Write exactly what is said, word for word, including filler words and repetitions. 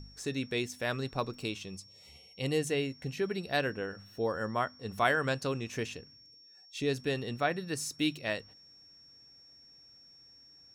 City-based family publications and is a contributing editor for Environmental Nutrition. She has been invited to speak at